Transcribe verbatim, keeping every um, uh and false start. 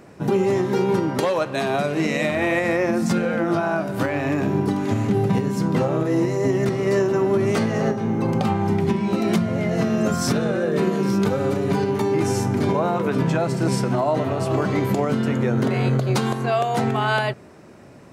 Wind, blow it now. The answer, my friend, is blowing in the wind. The answer is blowing. Peace, love, and justice, and all of us working for it together. Thank you so much.